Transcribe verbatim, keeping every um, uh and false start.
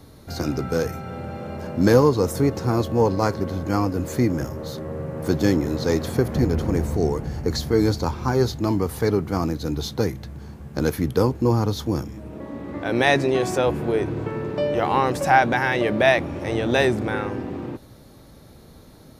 in the Bay. Males are three times more likely to drown than females. Virginians aged fifteen to twenty-four experience the highest number of fatal drownings in the state. And if you don't know how to swim, imagine yourself with your arms tied behind your back and your legs bound.